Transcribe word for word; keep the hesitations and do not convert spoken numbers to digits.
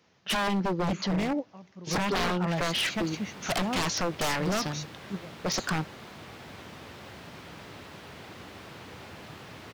During the winter, supplying fresh food for El Paso garrison was accomplished.